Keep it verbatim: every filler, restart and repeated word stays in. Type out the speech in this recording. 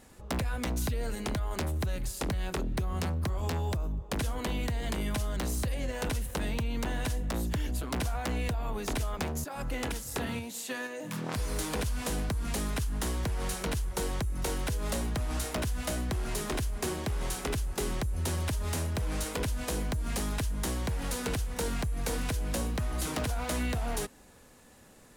Got me chilling on the flex, never gonna grow up. Don't need anyone to say that we famous. Somebody always gonna be talking the same shit.